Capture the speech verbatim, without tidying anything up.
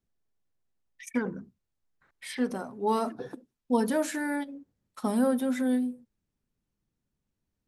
是的，是的，我我就是朋友，就是